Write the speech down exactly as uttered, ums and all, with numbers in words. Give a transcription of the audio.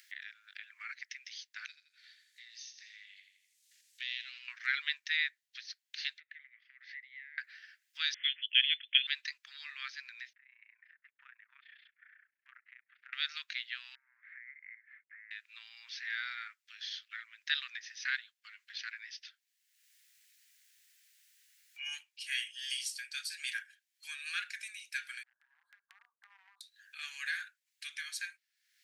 el, el marketing digital, este, pero realmente pues siento que lo mejor sería pues totalmente en cómo lo hacen en este, en este tipo de negocios, porque pues tal vez lo que yo sé este, no sea pues realmente lo necesario para empezar en esto. Ok, listo. Entonces, mira, con marketing digital, bueno, ahora tú te vas a